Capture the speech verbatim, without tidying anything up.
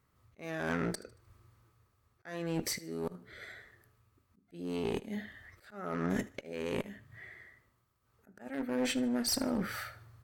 and I need to become a, a better version of myself.